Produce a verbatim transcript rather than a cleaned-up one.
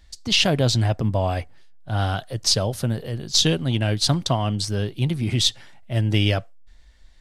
this show doesn't happen by uh, itself, and it, it certainly, you know, sometimes the interviews and the uh,